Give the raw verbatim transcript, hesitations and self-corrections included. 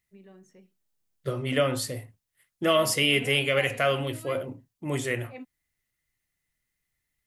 dos mil once. dos mil once. No, Sí, sí, en tiene que haber esta, estado en muy, fue- igual, muy lleno. en